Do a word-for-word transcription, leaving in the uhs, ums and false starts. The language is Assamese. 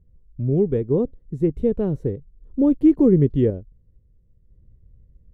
মোৰ বেগত জেঠী এটা আছে। মই কি কৰিম এতিয়া?